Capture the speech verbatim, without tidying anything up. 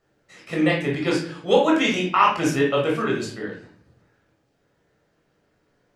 Connected, because what would be the opposite of the fruit of the Spirit?